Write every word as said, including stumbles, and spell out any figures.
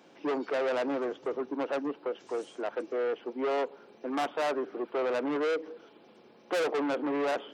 que hay a la nieve estos últimos años, pues pues la gente subió en masa, disfrutó de la nieve, pero con unas medidas